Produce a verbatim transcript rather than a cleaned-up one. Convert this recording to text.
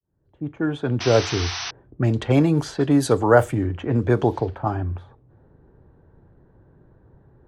Teachers and Judges, Maintaining Cities of Refuge in Biblical Times.